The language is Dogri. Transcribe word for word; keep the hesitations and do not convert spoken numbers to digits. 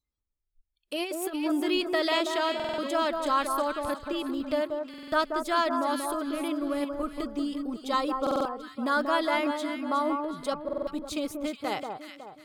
एह् समुंदरी तलै शा दो ज्हार चार सौ ठत्ती मीटर सत्त ज्हार नौ सौ नड़िनुए फुट्ट दी ऊँचाई पर नागालैंड च माउंट जपफू पिच्छें स्थित ऐ।